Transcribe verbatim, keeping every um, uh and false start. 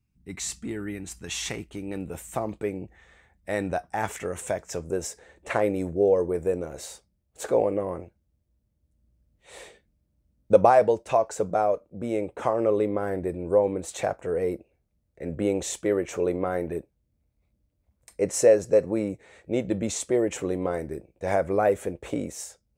experience the shaking and the thumping and the after effects of this tiny war within us. What's going on? The Bible talks about being carnally minded in Romans chapter eight and being spiritually minded. It says that we need to be spiritually minded to have life and peace.